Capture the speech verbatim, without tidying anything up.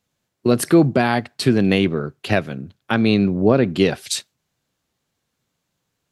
let's go back to the neighbor, Kevin. I mean, what a gift.